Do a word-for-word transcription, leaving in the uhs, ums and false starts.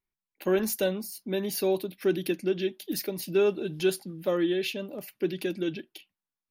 For instance, many-sorted predicate logic is considered a just variation of predicate logic.